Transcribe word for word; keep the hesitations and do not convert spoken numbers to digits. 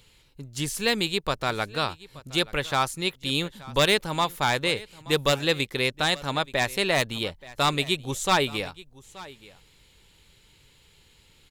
जिसलै मिगी पता लग्गा जे प्रशासनिक टीम ब'रें थमां फायदे दे बदलै विक्रेताएं थमां पैसे लै दी ऐ तां मिगी गुस्सा आई गेआ।